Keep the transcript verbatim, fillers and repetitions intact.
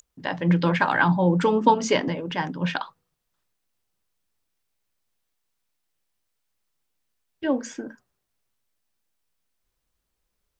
百分之多少，然后中风险的又占多少？六四。